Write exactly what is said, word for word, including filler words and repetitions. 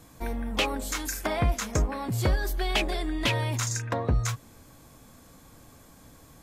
And won't you stay? Won't you spend the night?